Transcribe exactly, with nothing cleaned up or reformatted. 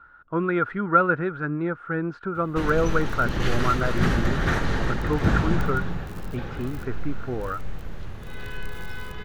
Only a few relatives and near friends stood on the railway platform on that evening, October twenty-first, eighteen fifty-four.